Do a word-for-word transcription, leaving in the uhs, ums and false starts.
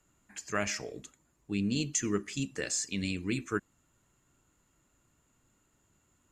threshold. We need to repeat this in a reproducible